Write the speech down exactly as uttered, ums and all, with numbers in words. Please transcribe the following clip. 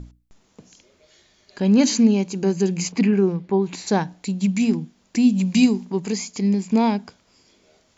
конечно я тебя зарегистрирую полчаса ты дебил ты дебил вопросительный знак